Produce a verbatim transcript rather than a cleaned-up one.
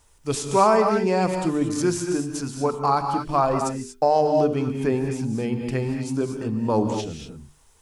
The striving after existence is what occupies all living things and maintains them in motion.